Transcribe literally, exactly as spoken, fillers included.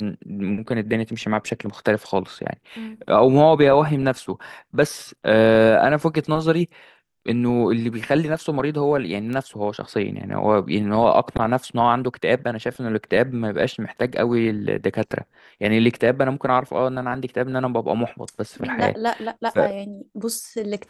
ممكن الدنيا تمشي معاه بشكل مختلف خالص يعني، مم. او ما هو بيوهم نفسه. بس آه انا في وجهة نظري انه اللي بيخلي نفسه مريض هو ال- يعني نفسه هو شخصيا، يعني هو ان هو اقنع نفسه ان هو عنده اكتئاب. انا شايف ان الاكتئاب ما يبقاش محتاج قوي الدكاترة. يعني الاكتئاب انا ممكن اعرف اه ان انا عندي اكتئاب ان انا ببقى محبط بس في لا الحياة. لا لا لا، ف يعني بص، الاكتئاب